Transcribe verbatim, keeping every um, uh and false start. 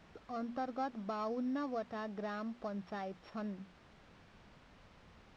अन्तर्गत बाउन्न वटा ग्राम पञ्चायत छन्।